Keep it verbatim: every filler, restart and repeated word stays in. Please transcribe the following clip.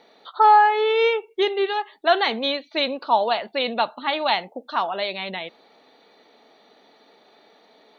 เฮ้ย! ยินดีด้วย แล้วไหนมีซีนขอแหวะ ซีนแบบให้แหวนคุกเข่าอะไรยังไงไหน?